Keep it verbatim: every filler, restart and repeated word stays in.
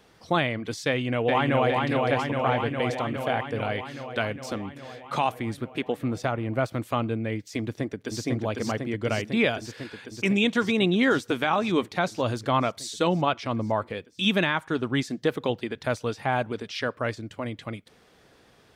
claim to say, you know, well, I know, I know, I know, private based on the fact that I had some coffees with people from the Saudi investment fund, and they seemed to think that this seemed like it might be a good idea. In the intervening years, the value of Tesla has gone up so much on the market, even after the recent difficulty that Tesla has had with its share price in twenty twenty.